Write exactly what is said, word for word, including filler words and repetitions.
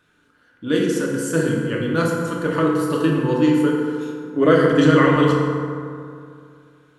ليس بالسهل. يعني الناس بتفكر حالها تستقيل من وظيفة ورايحة باتجاه العمل